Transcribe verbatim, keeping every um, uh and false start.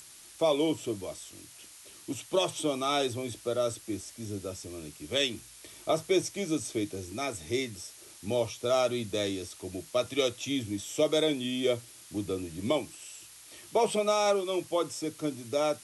falou sobre o assunto. Os profissionais vão esperar as pesquisas da semana que vem. As pesquisas feitas nas redes mostraram ideias como patriotismo e soberania mudando de mãos. Bolsonaro não pode ser candidato